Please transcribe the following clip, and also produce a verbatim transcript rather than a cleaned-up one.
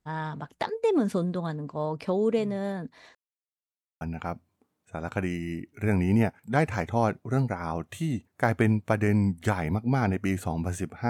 아 막 땀 내면서 운동하는 거 อืม 겨울에는 นะครับสารคดีเรื่องนี้เนี่ยได้ถ่ายทอดเรื่องราวที่กลายเป็นประเด็นใหญ่มากๆในปีสองพันสิบห้า